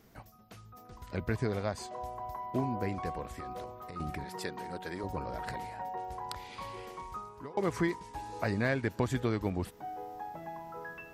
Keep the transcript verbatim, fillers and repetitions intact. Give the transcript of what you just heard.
El precio del gas, un veinte por ciento, e increciendo, y no te digo con lo de Argelia. Luego me fui a llenar el depósito de combustible